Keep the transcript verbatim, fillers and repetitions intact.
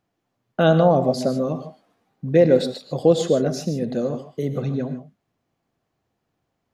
Un an avant sa mort, Bellost reçoit l'insigne d'or et brillant